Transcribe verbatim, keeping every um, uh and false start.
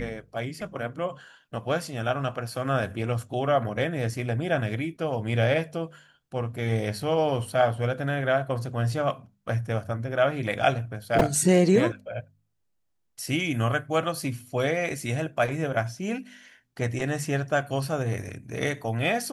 eh, países, por ejemplo, no puedes señalar a una persona de piel oscura, morena, y decirle, mira, negrito, o mira esto, porque eso, o sea, suele tener graves consecuencias, este, bastante graves y legales, pues, o ¿En sea, serio? el- sí, no recuerdo si fue, si es el país de Brasil que tiene cierta cosa de, de- de- con eso,